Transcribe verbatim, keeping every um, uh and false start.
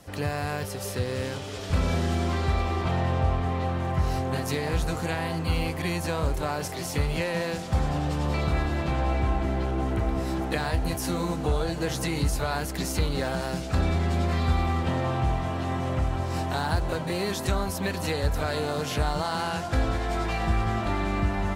Кляться всех, надежду храни, грядет воскресенье. В пятницу боль, дождись воскресенья. От побежден смерти твое жало.